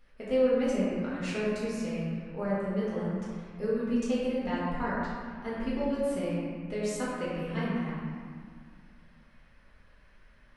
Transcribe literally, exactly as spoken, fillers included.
If they were missing on a Shrove Tuesday or at the Midland, it would be taken in bad part, and people would say, "There's something behind that."